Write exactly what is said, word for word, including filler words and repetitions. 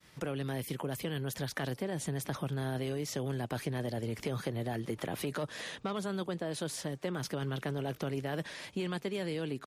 Problema de circulación en nuestras carreteras en esta jornada de hoy, según la página de la Dirección General de Tráfico. Vamos dando cuenta de esos temas que van marcando la actualidad y en materia de eólico.